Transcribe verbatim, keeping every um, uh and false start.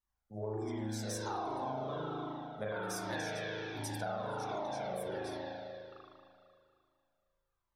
Wohl ist es auch, wenn man es messt und sich darauf statisch auflädt.